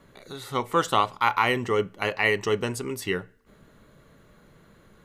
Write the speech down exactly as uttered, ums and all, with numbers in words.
So first off, I, I enjoy I, I enjoy Ben Simmons here.